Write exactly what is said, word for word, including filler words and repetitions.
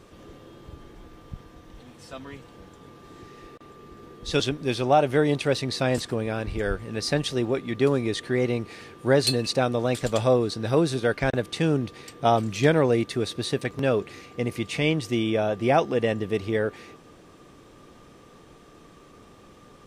Summary. So some, there's a lot of very interesting science going on here, and essentially what you're doing is creating resonance down the length of a hose, and the hoses are kind of tuned um, generally to a specific note, and if you change the uh, the outlet end of it here,